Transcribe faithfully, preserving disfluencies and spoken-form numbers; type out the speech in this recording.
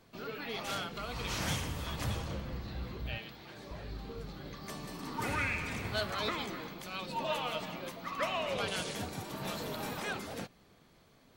We're pretty high. I'm probably gonna crash this. Maybe. Is that rising? No, I was Go!